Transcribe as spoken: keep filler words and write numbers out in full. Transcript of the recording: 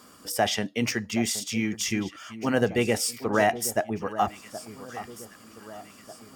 session introduced you to one of the biggest threats that we were up